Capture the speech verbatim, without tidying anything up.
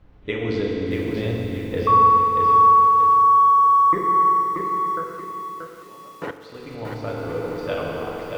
It was a, it was in, as sleeping alongside the road, we sat on the rock.